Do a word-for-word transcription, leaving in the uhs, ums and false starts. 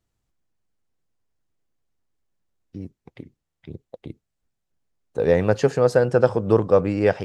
اكيد اكيد اكيد اكيد. طب يعني ما تشوفش مثلا انت تاخد دور جبيح